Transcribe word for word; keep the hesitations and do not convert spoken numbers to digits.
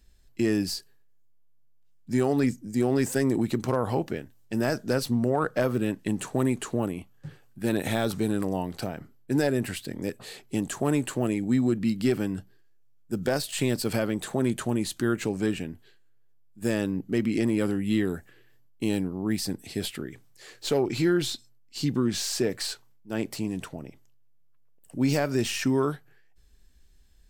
is the only the only thing that we can put our hope in. And that that's more evident in twenty twenty than it has been in a long time. Isn't that interesting? That in twenty twenty, we would be given the best chance of having twenty twenty spiritual vision than maybe any other year in recent history. So here's Hebrews six, nineteen and twenty. We have this sure